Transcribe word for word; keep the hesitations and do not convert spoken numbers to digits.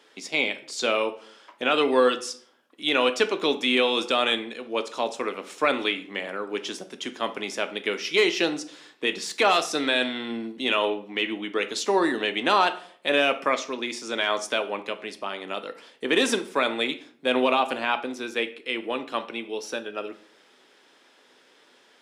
hand. So, in other words, you know, a typical deal is done in what's called sort of a friendly manner, which is that the two companies have negotiations, they discuss, and then, you know, maybe we break a story or maybe not, and a press release is announced that one company's buying another. If it isn't friendly, then what often happens is a, a one company will send another